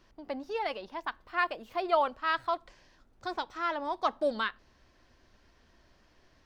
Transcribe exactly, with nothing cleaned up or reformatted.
มันเป็นเหี้ยอะไรกับอีแค่ซักผ้ากับอีแค่โยนผ้าเข้าเครื่องซักผ้าแล้วมันก็กดปุ่มอะ